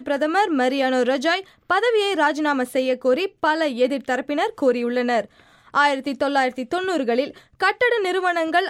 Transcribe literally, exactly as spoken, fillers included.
பிரதமர் மரியானோ ரஜாய் பதவியை ராஜினாமா செய்ய கோரி பல எதிர்த்தரப்பினர் கோரியுள்ளனர். ஆயிரத்தி தொள்ளாயிரத்தி தொன்னூறுகளில் கட்டட நிறுவனங்கள்